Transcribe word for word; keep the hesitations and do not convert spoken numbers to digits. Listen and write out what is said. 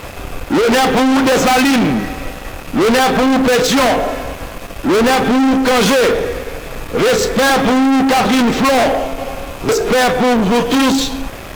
L'honneur pour vous Dessalines, l'honneur pour vous Pétion, l'honneur pour vous Cangé, respect pour vous Catherine Flon, respect pour vous tous,